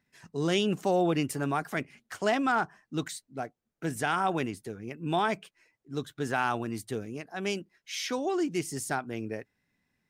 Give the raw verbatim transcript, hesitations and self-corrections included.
Lean forward into the microphone. Clemmer looks like bizarre when he's doing it. Mike looks bizarre when he's doing it. I mean, surely this is something that